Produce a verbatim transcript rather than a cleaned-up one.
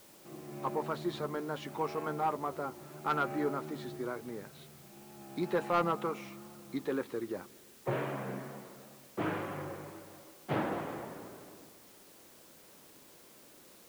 αποφασίσαμε να σηκώσουμε άρματα αναντίον αυτής της τυραννίας. Είτε θάνατος, είτε ελευθεριά.